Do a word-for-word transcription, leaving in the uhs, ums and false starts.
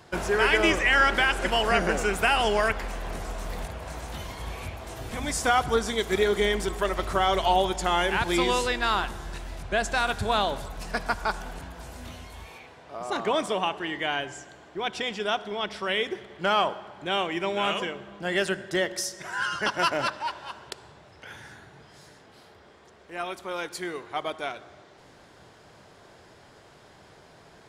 nineties era basketball references, that'll work. Can we stop losing at video games in front of a crowd all the time, please? Absolutely not. Best out of twelve. It's not going so hot for you guys. You want to change it up? Do we want to trade? No. No, you don't no. want to. No, you guys are dicks. Yeah, let's play Live two. How about that?